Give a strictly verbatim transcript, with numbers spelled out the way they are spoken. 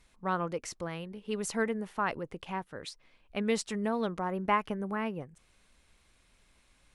Ronald explained. He was hurt in the fight with the Kaffirs, and Mister Nolan brought him back in the wagon.